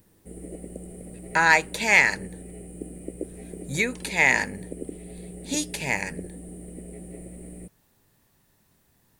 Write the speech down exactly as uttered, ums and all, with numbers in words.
I can. You can. He can.